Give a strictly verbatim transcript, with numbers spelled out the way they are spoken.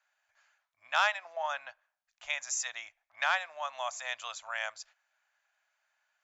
nine and one Kansas City, nine and one Los Angeles Rams.